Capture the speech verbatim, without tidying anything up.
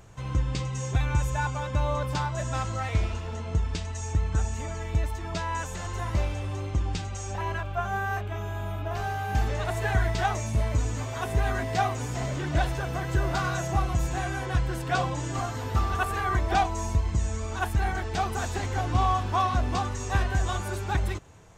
When I stop, I go talk with my brain. I'm curious to ascertain that I fucking love. I stare at ghosts, I stare at ghosts. You best avert your eyes while I'm staring at the scope. I stare at ghosts, I stare at ghosts. I take a long, hard look at an unsuspecting